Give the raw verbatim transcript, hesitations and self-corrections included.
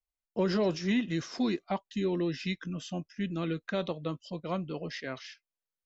Aujourd'hui, les fouilles archéologiques ne sont plus dans le cadre d'un programme de recherche.